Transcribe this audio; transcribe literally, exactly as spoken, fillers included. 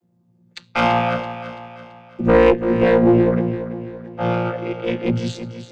Uh, the, the, the, uh, it, it, it just,